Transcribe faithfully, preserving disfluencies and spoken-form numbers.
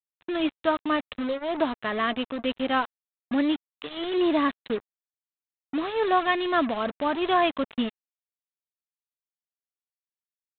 स्टकमा ठुलो धक्का लागेको देखेर म निकै निराश छु। म यो लगानीमा भर परिरहेको थिएँ।